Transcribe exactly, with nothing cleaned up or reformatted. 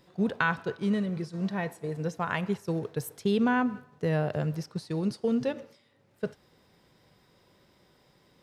GutachterInnen im Gesundheitswesen. Das war eigentlich so das Thema der ähm, Diskussionsrunde.